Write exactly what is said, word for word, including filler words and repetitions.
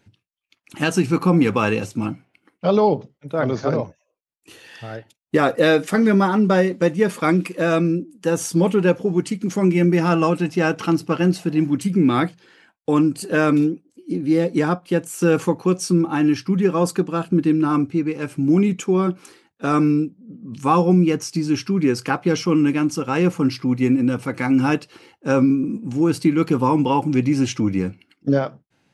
Herzlich willkommen, ihr beide erstmal. Hallo. Guten Tag. Hallo. Hallo. Hi. Ja, äh, fangen wir mal an bei, bei dir, Frank. Ähm, das Motto der Pro-Boutiquenfonds GmbH lautet ja Transparenz für den Boutiquenmarkt. Und ähm, wir, ihr habt jetzt äh, vor kurzem eine Studie rausgebracht mit dem Namen P B F Monitor. Ähm, warum jetzt diese Studie? Es gab ja schon eine ganze Reihe von Studien in der Vergangenheit. Ähm, wo ist die Lücke? Warum brauchen wir diese Studie? Ja,